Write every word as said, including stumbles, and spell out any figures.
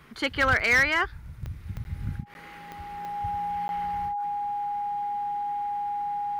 particular area.